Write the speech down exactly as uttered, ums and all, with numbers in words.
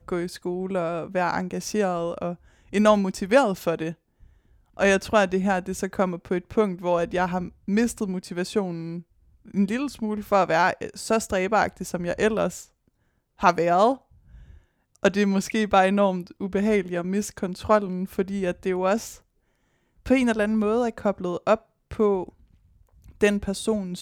gå i skole og være engageret og enormt motiveret for det. Og jeg tror, at det her, det så kommer på et punkt, hvor at jeg har mistet motivationen en lille smule for at være så stræberagtig, som jeg ellers har været. Og det er måske bare enormt ubehageligt at miste kontrollen, fordi at det jo også på en eller anden måde er koblet op på den persons